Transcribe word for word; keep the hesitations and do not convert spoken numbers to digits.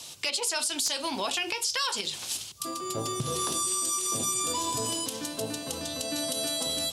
Get yourself some soap and water and get started.